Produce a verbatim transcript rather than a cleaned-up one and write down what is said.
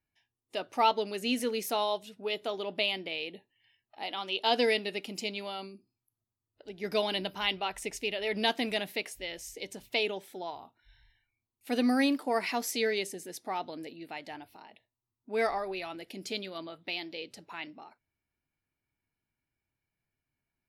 The problem was easily solved with a little Band-Aid. And on the other end of the continuum, you're going in the pine box six feet. There's nothing going to fix this. It's a fatal flaw. For the Marine Corps, how serious is this problem that you've identified? Where are we on the continuum of Band-Aid to pine box?